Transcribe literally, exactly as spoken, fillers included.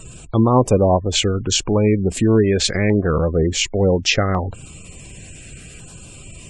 A mounted officer displayed the furious anger of a spoiled child.